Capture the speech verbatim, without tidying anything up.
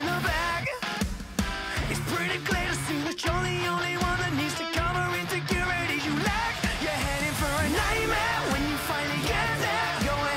in the bag. It's pretty clear to see that you're the only one that needs to cover insecurities you lack. You're heading for a nightmare when you finally get there. Going